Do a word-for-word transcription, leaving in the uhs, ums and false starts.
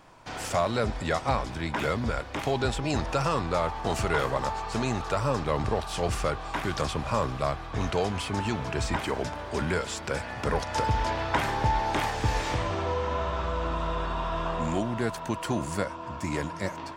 Fallen jag aldrig glömmer. Podden som inte handlar om förövarna, som inte handlar om brottsoffer, utan som handlar om de som gjorde sitt jobb och löste brotten. Mordet på Tove, del ett.